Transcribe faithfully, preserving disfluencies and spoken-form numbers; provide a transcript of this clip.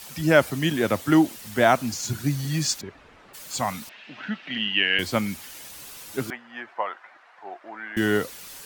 de her familier, der blev verdens rigeste, sådan uhyggelige, sådan rige folk på olie